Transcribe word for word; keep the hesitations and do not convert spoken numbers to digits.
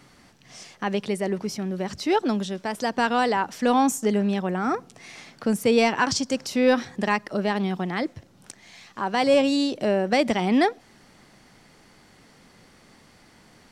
avec les allocutions d'ouverture. Donc, je passe la parole à Florence Delomier-Rollin, conseillère architecture D R A C Auvergne-Rhône-Alpes, à Valérie euh, Weidren,